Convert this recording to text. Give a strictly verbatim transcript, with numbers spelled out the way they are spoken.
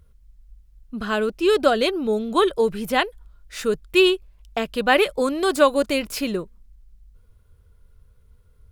ভারতীয় দলের মঙ্গল অভিযান সত্যিই একেবারে অন্য জগতের ছিল!